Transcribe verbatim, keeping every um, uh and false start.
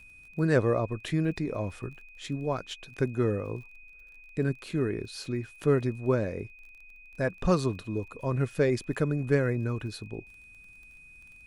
Whenever opportunity offered, she watched the girl in a curiously furtive way, that puzzled look on her face becoming very noticeable.